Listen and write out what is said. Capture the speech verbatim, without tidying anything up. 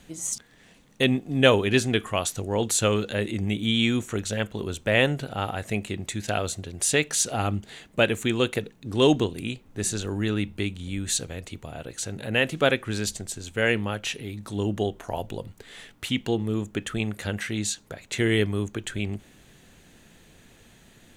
And no, it isn't across the world. So uh, in the E U, for example, it was banned, uh, I think, in two thousand six. Um, but if we look at globally, this is a really big use of antibiotics. And, and antibiotic resistance is very much a global problem. People move between countries, bacteria move between